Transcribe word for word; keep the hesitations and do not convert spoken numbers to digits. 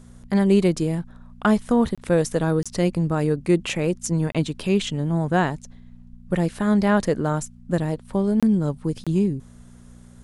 Annalita dear, I thought at first that I was taken by your good traits and your education and all that, but I found out at last that I had fallen in love with you.